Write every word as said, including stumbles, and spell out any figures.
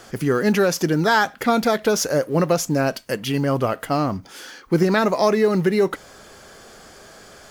If you are interested in that, contact us at oneofusnet at gmail dot com. With the amount of audio and video